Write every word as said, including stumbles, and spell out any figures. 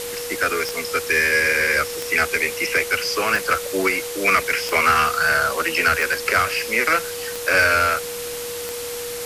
dove sono state assassinate ventisei persone, tra cui una persona eh, originaria del Kashmir. Eh,